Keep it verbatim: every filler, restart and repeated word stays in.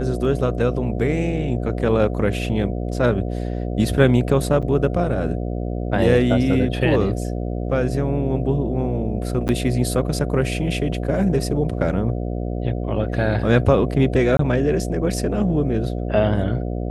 Mas os dois lados dela estão bem com aquela crostinha, sabe? Isso pra mim que é o sabor da parada. E Aí faz toda a aí, pô, diferença. fazer um, hambúrguer- um sanduíchezinho só com essa crostinha cheia de carne deve ser bom pra caramba. Já colocar. A minha pa- O que me pegava mais era esse negócio de ser na rua mesmo. Aham.